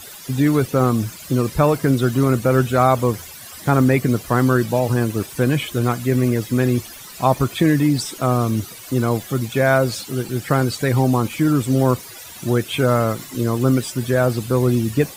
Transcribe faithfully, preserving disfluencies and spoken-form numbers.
to do with, um, you know, the Pelicans are doing a better job of kind of making the primary ball handler finish. They're not giving as many opportunities, um, you know, for the Jazz. They're trying to stay home on shooters more, which, uh, you know, limits the Jazz ability to get